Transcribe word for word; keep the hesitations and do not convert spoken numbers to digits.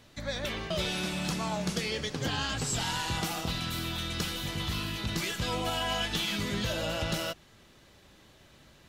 Come on, baby, drive south with the one you love.